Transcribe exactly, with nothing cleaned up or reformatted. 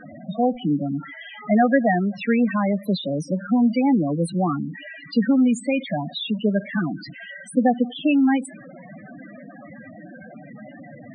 the whole kingdom, and over them three high officials, of whom Daniel was one, to whom these satraps should give account, so that the king might